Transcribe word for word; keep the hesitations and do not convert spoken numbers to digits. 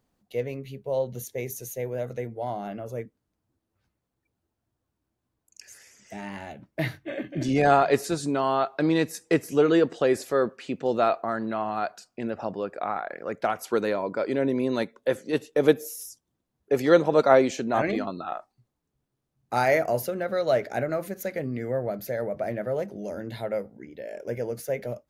giving people the space to say whatever they want. And I was like, bad. Yeah, it's just not, I mean, it's it's literally a place for people that are not in the public eye. Like, that's where they all go. You know what I mean? Like, if if, if it's if you're in the public eye, you should not be even, on that. I also never, like, I don't know if it's like a newer website or what, but I never like learned how to read it. Like, it looks like a,